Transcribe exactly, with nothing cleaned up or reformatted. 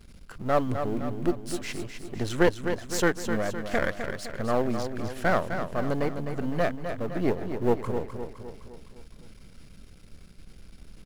It is written that certain red characters can always be found on the nape of the neck of a real Roku.